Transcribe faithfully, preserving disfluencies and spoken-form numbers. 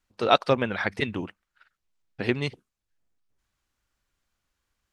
اكتر من الحاجتين دول. فاهمني؟